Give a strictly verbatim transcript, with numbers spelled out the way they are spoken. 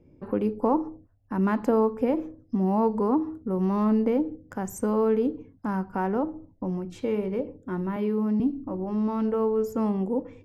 kuliko amatooke, muwogo, lumonde, kasooli, akalo, omuceere, amayuuni, obummonde obuzungu,